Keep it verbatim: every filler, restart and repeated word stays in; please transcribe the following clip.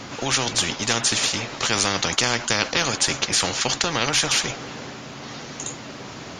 aujourd'hui identifiés, présentent un caractère érotique et sont fortement recherchés.